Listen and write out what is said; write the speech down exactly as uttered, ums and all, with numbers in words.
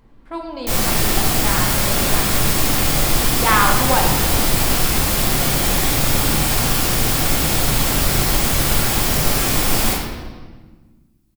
พรุ่งนี้งานยาวด้วย